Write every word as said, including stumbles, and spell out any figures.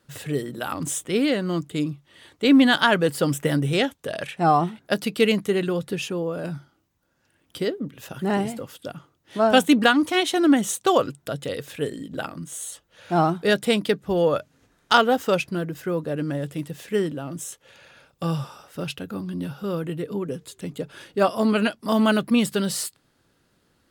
frilans. Det är någonting, det är mina arbetsomständigheter. Ja. Jag tycker inte det låter så uh, kul faktiskt. Nej. Ofta. Var... Fast ibland kan jag känna mig stolt att jag är frilans. Ja. Och jag tänker på, allra först när du frågade mig, jag tänkte frilans. Oh, första gången jag hörde det ordet tänkte jag, ja, om man, om man åtminstone